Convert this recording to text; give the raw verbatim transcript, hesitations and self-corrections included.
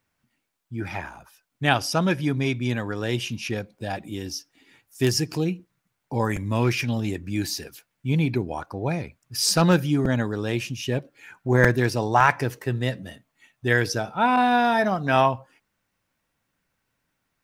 you have. Now, some of you may be in a relationship that is physically or emotionally abusive. You need to walk away. Some of you are in a relationship where there's a lack of commitment. There's a, ah, I don't know.